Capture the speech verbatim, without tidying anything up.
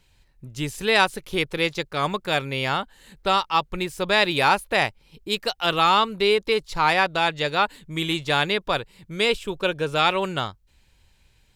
जिसलै अस खेतरे च कम्म करने आं तां अपनी सब्हैरी आस्तै इक अरामदेह् ते छायादार जगह मिली जाने पर में शुकरगुजार होन्नां।